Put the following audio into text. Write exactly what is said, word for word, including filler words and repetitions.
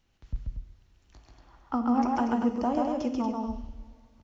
омар аль-гутаев кино